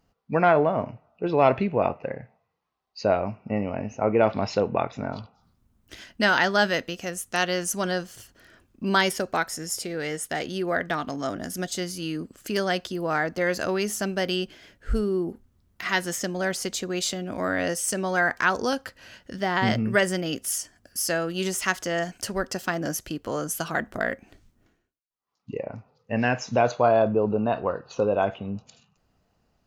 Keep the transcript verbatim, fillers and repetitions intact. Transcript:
we're not alone. There's a lot of people out there. So anyways, I'll get off my soapbox now. No, I love it, because that is one of my soapboxes too, is that you are not alone. As much as you feel like you are, there's always somebody who has a similar situation or a similar outlook that mm-hmm. resonates. So you just have to, to work to find those people is the hard part. Yeah. And that's, that's why I build a network, so that I can